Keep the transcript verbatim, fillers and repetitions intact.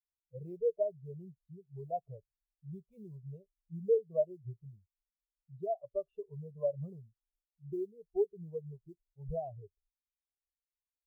Rebecca जेनिंग्सची मुलाखत विकिन्यूजने ईमेलद्वारे घेतली, ज्या अपक्ष उमेदवार म्हणून डेली पोटनिवडणुकीत उभ्या आहेत.